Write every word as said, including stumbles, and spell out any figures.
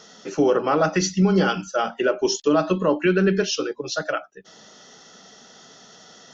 forma la testimonianza e l'apostolato proprio delle persone consacrate.